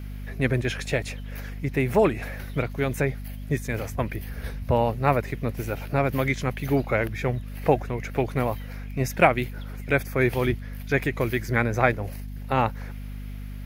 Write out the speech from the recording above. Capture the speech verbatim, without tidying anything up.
nie będziesz chcieć. I tej woli brakującej nic nie zastąpi, bo nawet hipnotyzer, nawet magiczna pigułka, jakby się połknął czy połknęła, nie sprawi, wbrew twojej woli, że jakiekolwiek zmiany zajdą. A